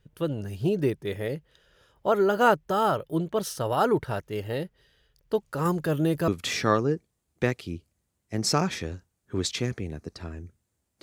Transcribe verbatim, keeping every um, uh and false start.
महत्व नहीं देते हैं और लगातार उन पर सवाल उठाते हैं, तो काम करने का Charlotte, Becky, and Sasha, who was champion at the time,